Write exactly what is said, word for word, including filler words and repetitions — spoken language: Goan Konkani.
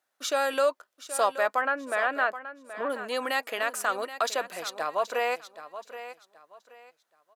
कुशळ लोक सोंपेपणान मेळनात म्हणून निमण्या खिणाक सांगून अशें भेश्टावप रे.